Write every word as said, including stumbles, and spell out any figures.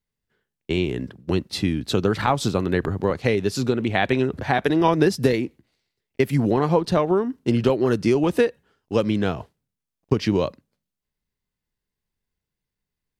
and went to, so there's houses on the neighborhood. We're like, hey, this is going to be happening happening on this date. If you want a hotel room and you don't want to deal with it, let me know. Put you up.